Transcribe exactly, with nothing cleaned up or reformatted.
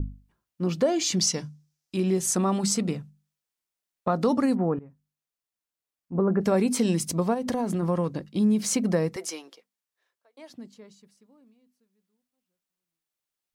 Нуждающимся или самому себе? По доброй воле. Благотворительность бывает разного рода, и не всегда это деньги. Конечно, чаще всего имеются в виду